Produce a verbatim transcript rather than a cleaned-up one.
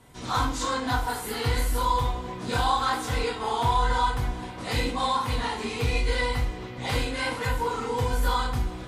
همچون نفس صبح یا قطره باران، ای ماه ندیده، ای مهر فروزان،